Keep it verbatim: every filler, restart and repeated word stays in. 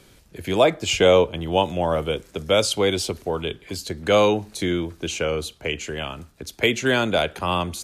If you like the show and you want more of it, the best way to support it is to go to the show's Patreon. It's patreon.com